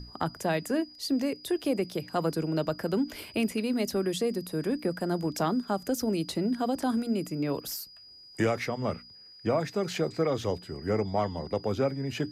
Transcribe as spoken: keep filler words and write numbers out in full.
aktardı. Şimdi Türkiye'deki hava durumuna bakalım. N T V Meteoroloji Editörü Gökhan Abur'dan hafta sonu için hava tahminini dinliyoruz. İyi akşamlar. Yağışlar sıcaklıkları azaltıyor. Yarın Marmara'da, pazar günü ise